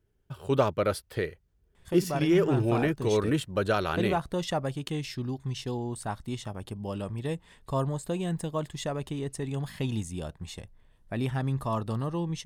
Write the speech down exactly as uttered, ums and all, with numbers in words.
خداپرست थे इसलिए उन्होंने کورنیش بجا لانے خیلی وقتا شبکه که شلوغ میشه و سختی شبکه بالا میره، کارمزدهای انتقال تو شبکه اتریوم خیلی زیاد میشه. ولی همین کاردانا رو میشه